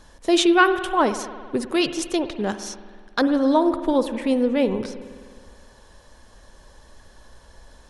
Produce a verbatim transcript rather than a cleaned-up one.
So she rang twice, with great distinctness, and with a long pause between the rings.